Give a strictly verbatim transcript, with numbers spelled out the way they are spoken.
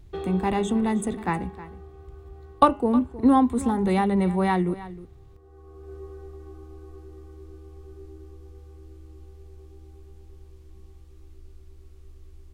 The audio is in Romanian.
în care ajung la înțărcare. Oricum, nu am pus la îndoială nevoia lui.